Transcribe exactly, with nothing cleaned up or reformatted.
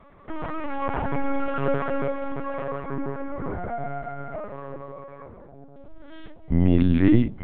Milli